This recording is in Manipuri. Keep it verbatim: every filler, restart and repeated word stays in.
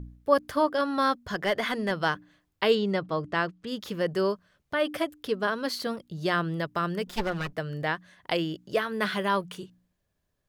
ꯄꯣꯠꯊꯣꯛ ꯑꯃ ꯐꯒꯠꯍꯟꯅꯕ ꯑꯩꯅ ꯄꯥꯎꯇꯥꯛ ꯄꯤꯈꯤꯕꯗꯨ ꯄꯥꯏꯈꯠꯈꯤꯕ ꯑꯃꯁꯨꯡ ꯌꯥꯝꯅ ꯄꯥꯝꯅꯈꯤꯕ ꯃꯇꯝꯗ ꯑꯩ ꯌꯥꯝꯅ ꯍꯔꯥꯎꯈꯤ ꯫